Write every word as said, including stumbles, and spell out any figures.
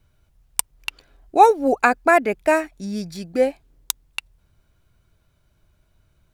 Wowu akpa ɖeka yi dzigbɛ.